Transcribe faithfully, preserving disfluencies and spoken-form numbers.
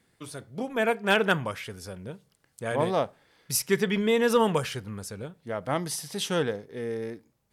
Bu merak nereden başladı sende? Yani Vallahi, bisiklete binmeye ne zaman başladın mesela? Ya ben bisiklete şöyle... E,